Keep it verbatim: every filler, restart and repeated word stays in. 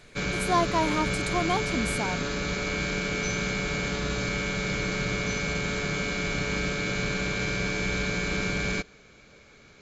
It's like I have to torment him some.